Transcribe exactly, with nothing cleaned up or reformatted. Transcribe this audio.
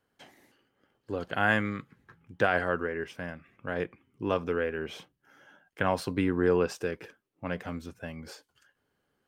Look, I'm a diehard Raiders fan, right? Love the Raiders. Can also be realistic when it comes to things.